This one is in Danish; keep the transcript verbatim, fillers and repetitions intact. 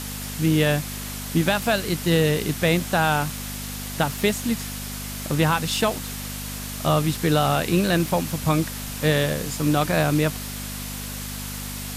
Vi, øh, vi er i hvert fald et, øh, et band, der, der er festligt, og vi har det sjovt, og vi spiller en eller anden form for punk, øh, som nok er mere